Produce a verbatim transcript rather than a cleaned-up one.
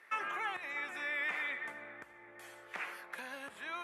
I'm crazy, 'cause you